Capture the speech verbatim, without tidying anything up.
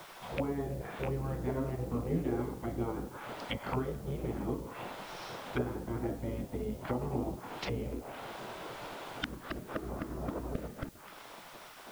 when we were down in Bermuda, I got a great email that I had made the drumroll team